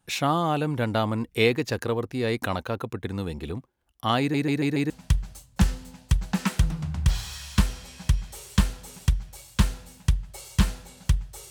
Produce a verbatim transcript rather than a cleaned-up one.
ഷാ ആലം രണ്ടാമൻ ഏക ചക്രവർത്തിയായി കണക്കാക്കപ്പെട്ടിരുന്നുവെങ്കിലും ആയിരത്തി